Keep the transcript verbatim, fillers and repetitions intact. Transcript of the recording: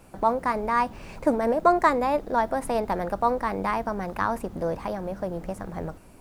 ป้องกันได้ถึงมันไม่ป้องกันได้ ร้อยเปอร์เซ็นต์ แต่มันก็ป้องกันได้ประมาณเก้าสิบเลยถ้ายังไม่เคยมีเพศสัมพันธ์มา